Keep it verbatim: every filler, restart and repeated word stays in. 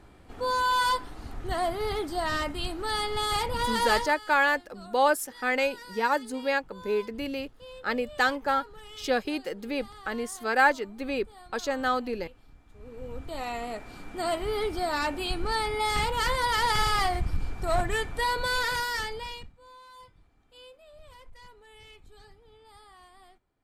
झुजाच्या काळांत बोस हाणें ह्या जुंव्यांक भेट दिली आनी तांकां शहीद द्वीप आनी स्वराज द्वीप अशें नांव दिलें.